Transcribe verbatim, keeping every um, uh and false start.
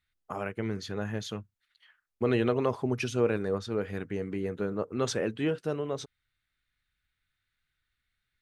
Ahora que mencionas eso, bueno, yo no conozco mucho sobre el negocio de Airbnb, entonces no, no sé, el tuyo está en una